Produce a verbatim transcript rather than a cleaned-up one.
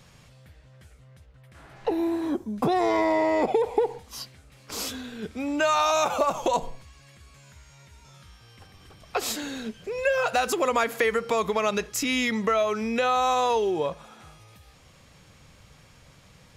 Bitch! No! No! That's one of my favorite Pokemon on the team, bro. No!